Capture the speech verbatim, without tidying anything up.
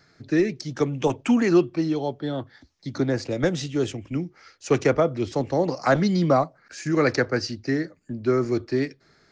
qui, comme dans tous les autres pays européens qui connaissent la même situation que nous, soient capables de s'entendre à minima sur la capacité de voter